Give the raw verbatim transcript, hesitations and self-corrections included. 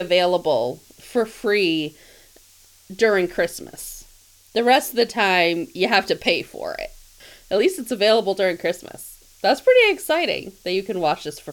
available for free during Christmas. The rest of the time, you have to pay for it. At least it's available during Christmas. That's pretty exciting that you can watch this for